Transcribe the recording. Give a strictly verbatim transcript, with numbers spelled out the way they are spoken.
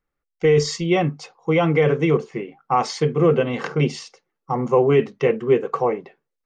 Fe sïent hwiangerddi wrthi a sibrwd yn ei chlyst am fywyd dedwydd y coed.